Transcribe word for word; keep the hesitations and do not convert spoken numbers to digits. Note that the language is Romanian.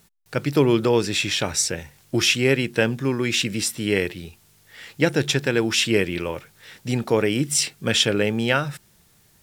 Capitolul douăzeci și șase. Ușierii templului și vistierii. Iată cetele ușierilor. Din Coreiți, Meșelemia,